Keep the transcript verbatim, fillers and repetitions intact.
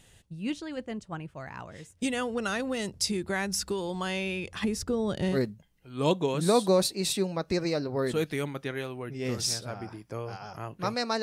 usually within twenty-four hours. You know, when I went to grad school, my high school and word. Logos. Logos is yung material word. So ito yung material word. Yes. Sabi dito. Uh, okay.